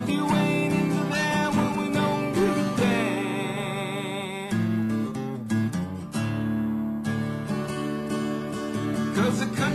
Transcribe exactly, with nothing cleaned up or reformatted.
You waiting there when we don't give a damn. 'Cause the country